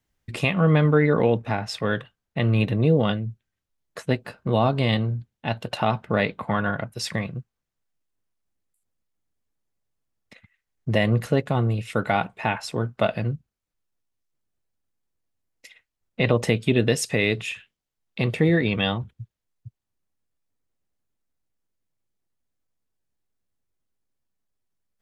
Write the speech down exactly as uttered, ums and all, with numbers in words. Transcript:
You can't remember your old password and need a new one. Click Login at the top right corner of the screen. Then click on the Forgot Password button. It'll take you to this page. Enter your email.